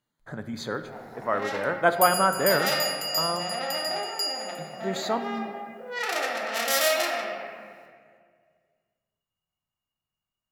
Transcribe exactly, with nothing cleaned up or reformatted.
kind of search if I were there. That's why I'm not there. Um, there's some...